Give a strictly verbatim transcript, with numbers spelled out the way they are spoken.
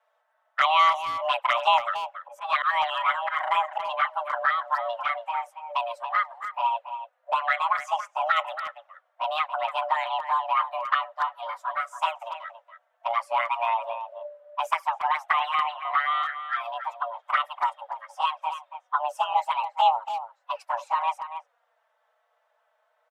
de manera sistemática venían cometiendo delitos de alto impacto en la zona céntrica de la ciudad de Medellín. Esta estructura estaría vinculada a delitos como el tráfico de estupefacientes, homicidios selectivos, extorsiones